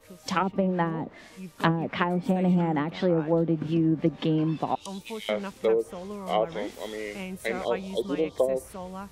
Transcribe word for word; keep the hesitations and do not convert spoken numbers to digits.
topping that, uh, Kyle Shanahan actually awarded you the game ball. Unfortunately enough to have solar on my roof, and so I use my excess solar